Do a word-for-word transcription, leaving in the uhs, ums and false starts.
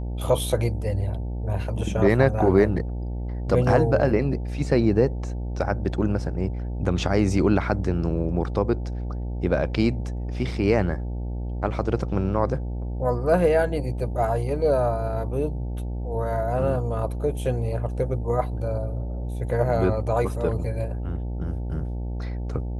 خاصة جدا يعني ما حدش يعرف بينك عنها حاجة. وبين. طب بيني هل بقى، و... لان في سيدات ساعات بتقول مثلا ايه، ده مش عايز يقول لحد انه مرتبط، يبقى اكيد في خيانة. هل حضرتك من النوع ده؟ والله يعني دي تبقى عيلة بيض، وأنا مم. ما أعتقدش إني هرتبط بواحدة فكرها ضعيف أوي بيض كده. مم. مم. مم. طب